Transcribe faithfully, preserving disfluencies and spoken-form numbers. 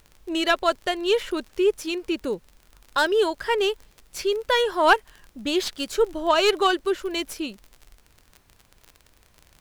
নিরাপত্তা নিয়ে সত্যিই চিন্তিত। আমি ওখানে ছিনতাই হওয়ার বেশ কিছু ভয়ের গল্প শুনেছি।